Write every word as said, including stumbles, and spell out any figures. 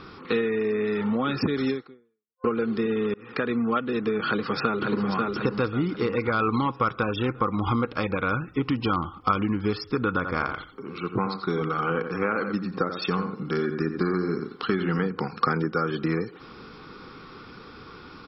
est moins sérieux que le problème de Karim Wade et de Khalifa Sall. Khalifa Sall. Cet avis est également partagé par Mohamed Aïdara, étudiant à l'université de Dakar. Je pense que la réhabilitation des de deux présumés bon, candidats, je dirais,